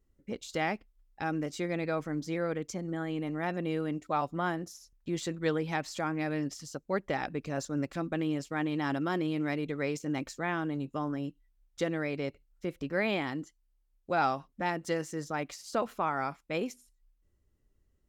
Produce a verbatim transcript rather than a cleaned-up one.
pitch deck, um, that you're going to go from zero to ten million in revenue in twelve months, you should really have strong evidence to support that, because when the company is running out of money and ready to raise the next round and you've only generated fifty grand, well, that just is like so far off base.